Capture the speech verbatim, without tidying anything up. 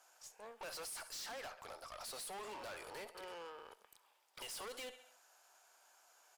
ですね。まあ、それシャイラックなんだからそれそういう風になるよねって、うん、でそれで言